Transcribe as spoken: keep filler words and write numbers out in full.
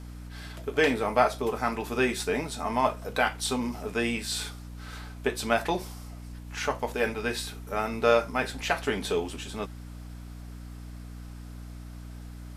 But being as I'm about to build a handle for these things, I might adapt some of these bits of metal, chop off the end of this and uh, make some chattering tools, which is another